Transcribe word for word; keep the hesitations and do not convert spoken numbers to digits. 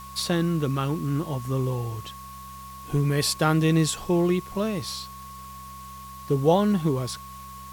ascend the mountain of the Lord? Who may stand in his holy place? The one who has